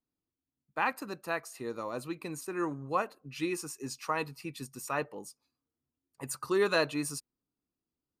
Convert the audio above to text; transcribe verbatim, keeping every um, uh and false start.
Back to the text here, though, as we consider what Jesus is trying to teach his disciples, it's clear that Jesus